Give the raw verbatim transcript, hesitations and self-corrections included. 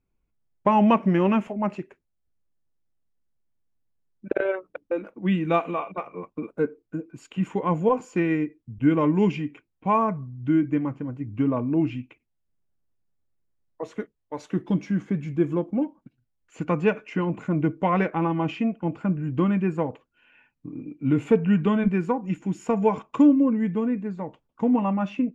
Pas en maths, mais en informatique. Euh, euh, oui, la- la- la- la- euh, euh, ce qu'il faut avoir, c'est de la logique, pas de, des mathématiques, de la logique. Parce que, parce que quand tu fais du développement, c'est-à-dire tu es en train de parler à la machine, en train de lui donner des ordres. Le fait de lui donner des ordres, il faut savoir comment lui donner des ordres, comment la machine